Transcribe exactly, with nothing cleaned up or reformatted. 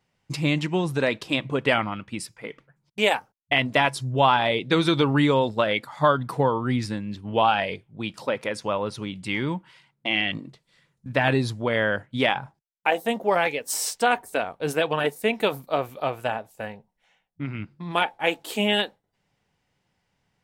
tangibles that I can't put down on a piece of paper. Yeah. And that's why, those are the real, like, hardcore reasons why we click as well as we do. And that is where, yeah. I think where I get stuck, though, is that when I think of, of, of that thing, mm-hmm. my I can't,